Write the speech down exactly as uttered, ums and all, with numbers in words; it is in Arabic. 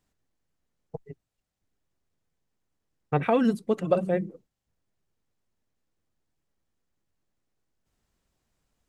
هنحاول نظبطها بقى، فاهم.